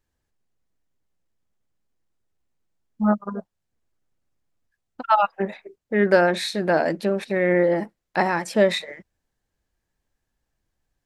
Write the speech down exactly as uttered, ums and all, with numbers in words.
是的，是的，就是，哎呀，确实。